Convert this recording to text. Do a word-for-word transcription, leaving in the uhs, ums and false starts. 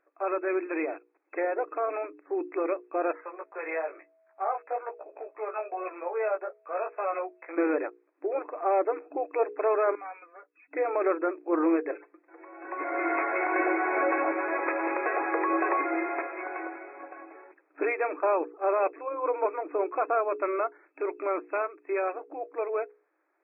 alabilirler. Käde kanun suutları garasanlyk berýärmi? Awtorlyk hukuklaryň bolmagy ýa-da gara sanaw kime berek? Bugünkü adam hukuklar programmamyzy şu temalardan gurrun eder. Freedom House azatlyk uyguramasynyň soňky hasabatyna Türkmenistan siyasi hukuklar we